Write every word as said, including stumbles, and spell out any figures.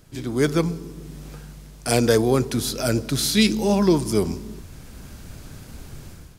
with them, and I want to and to see all of them